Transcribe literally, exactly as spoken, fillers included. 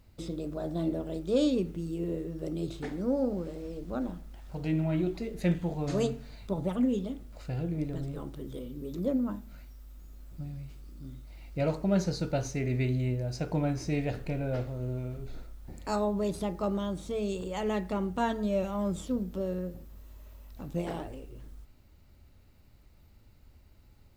Les voisins leur aidaient et puis euh, venaient chez nous et voilà. Pour dénoyauter, enfin pour... Euh... Oui, pour faire l'huile. Hein. Pour faire l'huile, Parce oui. qu'on faisait l'huile de noix. Oui, oui. Mm. Et alors comment ça se passait les veillées? Ça commençait vers quelle heure? euh... Alors oui, ça commençait à la campagne en soupe. Euh, enfin, euh,